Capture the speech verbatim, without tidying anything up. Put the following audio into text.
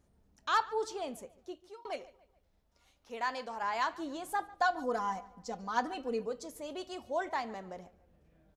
आप पूछिए इनसे कि क्यों मिले। खेड़ा ने दोहराया कि यह सब तब हो रहा है जब माधवीपुरी बुच्च सेबी की होल टाइम मेंबर है।